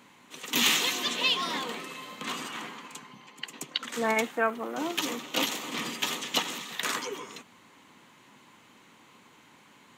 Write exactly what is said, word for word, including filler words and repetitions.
Nice job, Ola. Nice job.